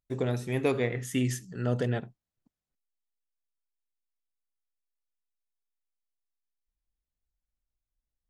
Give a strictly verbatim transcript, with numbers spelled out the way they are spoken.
el conocimiento que decís no tener.